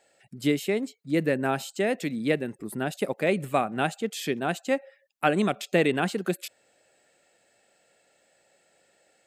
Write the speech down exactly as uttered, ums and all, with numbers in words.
dziesięć, jedenaście, czyli jeden plus naście, ok, dwanaście, trzynaście, ale nie ma czternaście, tylko jest